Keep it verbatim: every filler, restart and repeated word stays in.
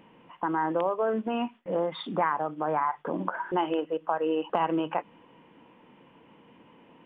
Kezdtem el dolgozni, és gyárakba jártunk, nehézipari termékek.